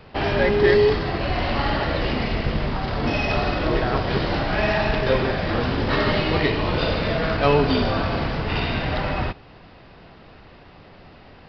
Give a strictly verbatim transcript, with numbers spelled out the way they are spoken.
Thank you. Okay. L D.